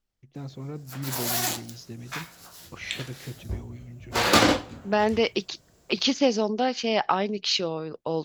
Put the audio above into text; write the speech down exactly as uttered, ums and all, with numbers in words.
Daha sonra bir bölüm bile izlemedim. Aşırı kötü bir oyuncu. Ben de iki, iki sezonda şey aynı kişi ol- ol-